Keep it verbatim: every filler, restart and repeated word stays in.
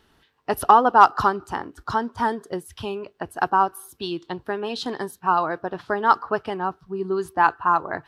It's all about content. Content is king. It's about speed. Information is power, but if we're not quick enough, we lose that power.